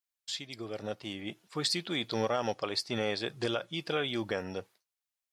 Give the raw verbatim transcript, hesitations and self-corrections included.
Consigli governativi fu istituito un ramo palestinese della Hitlerjugend.